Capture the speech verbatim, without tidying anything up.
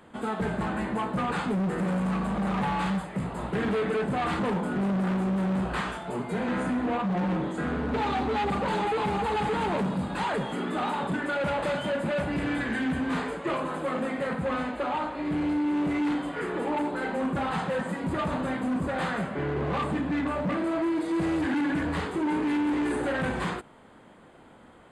La primera vez que te vi, yo recuerdo que fue aquí. Tú me gustaste, si yo me gusté, así te iba a vivir. Tú dices